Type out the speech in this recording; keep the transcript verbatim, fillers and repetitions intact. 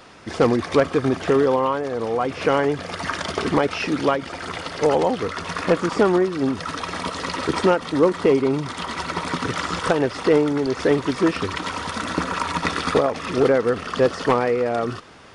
some reflective material on it and a light shining, it might shoot light all over. And for some reason, it's not rotating, it's kind of staying in the same position. Well, whatever, that's my um,